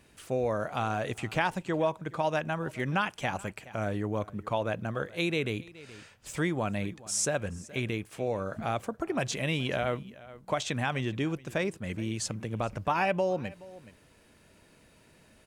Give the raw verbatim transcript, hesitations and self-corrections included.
for. Uh, if you're Catholic, you're welcome to call that number. If you're not Catholic, uh, you're welcome to call that number, eight eight eight, three one eight, seven eight eight four, uh, for pretty much any uh, question having to do with the faith, maybe something about the Bible, maybe